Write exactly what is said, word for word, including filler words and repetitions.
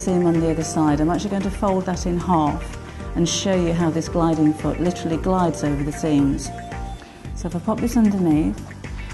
Seam on the other side. I'm actually going to fold that in half and show you how this gliding foot literally glides over the seams. So if I pop this underneath,